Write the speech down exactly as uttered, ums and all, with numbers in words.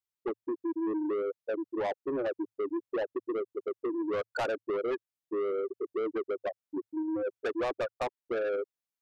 posibil pentru apunerea dispoziției a tuturor cetățenilor care doresc să se de vaccin în perioada șapte